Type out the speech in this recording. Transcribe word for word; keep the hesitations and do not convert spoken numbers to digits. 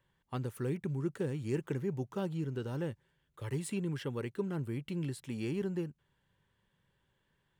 அந்த ஃப்ளைட் முழுக்க ஏற்கனவே புக் ஆகியிருந்ததால கடைசி நிமிஷம் வரைக்கும் நான் வெயிட்டிங் லிஸ்ட்லயே இருந்தேன்.